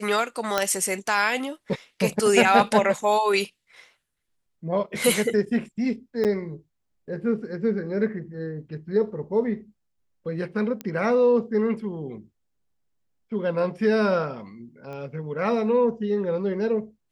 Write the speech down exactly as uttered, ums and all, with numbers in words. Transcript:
señor como de sesenta años que estudiaba por hobby. No, fíjate, sí existen esos, esos señores que, que, que estudian por hobby, pues ya están retirados, tienen su, su ganancia mm, asegurada, ¿no? Siguen ganando dinero.